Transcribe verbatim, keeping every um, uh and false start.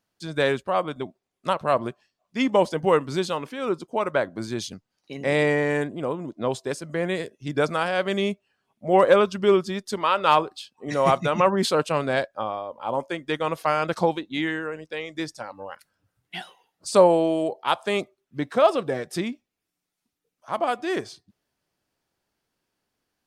that is probably the not probably the most important position on the field is the quarterback position. Indeed. And you know, no Stetson Bennett, he does not have any more eligibility to my knowledge. You know, I've done my research on that. Uh, I don't think they're going to find a COVID year or anything this time around. No. So I think because of that, T, how about this?